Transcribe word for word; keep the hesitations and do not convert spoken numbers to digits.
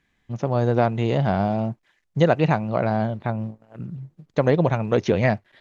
Xong rồi dần dần thì hả, nhất là cái thằng gọi là thằng trong đấy có một thằng đội trưởng nha,